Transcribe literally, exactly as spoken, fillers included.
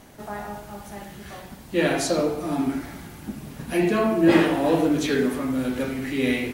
by outside people? Yeah, so um, I don't know all of the material from the W P A